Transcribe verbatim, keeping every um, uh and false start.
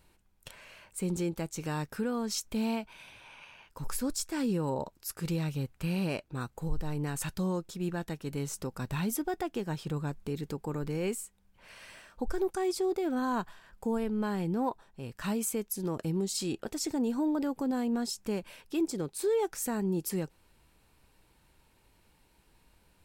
先人たちが苦労して穀倉地帯を作り上げて、まあ、広大なサトウキビ畑ですとか大豆畑が広がっているところです。他の会場では講演前の、えー、解説の エムシー、 私が日本語で行いまして、現地の通訳さんに通訳